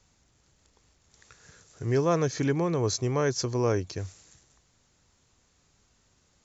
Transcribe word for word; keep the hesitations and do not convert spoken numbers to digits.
милана филимонова снимается в лайке